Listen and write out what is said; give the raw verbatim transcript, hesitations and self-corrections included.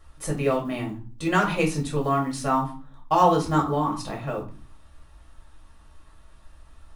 said the old man. "Do not hasten to alarm yourself. All is not lost, I hope."